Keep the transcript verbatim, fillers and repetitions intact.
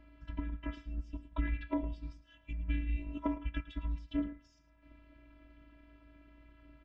Principles of great causes in many architectural styles.